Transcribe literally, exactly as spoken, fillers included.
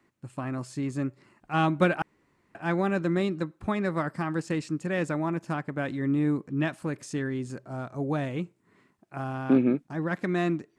the final season. Um, but I, I wanted the main the point of our conversation today is I want to talk about your new Netflix series, uh, Away. Uh, mm-hmm. I recommend